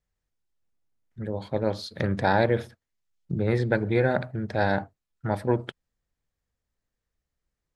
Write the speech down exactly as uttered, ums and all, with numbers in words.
اللي هو خلاص أنت عارف بنسبة كبيرة أنت المفروض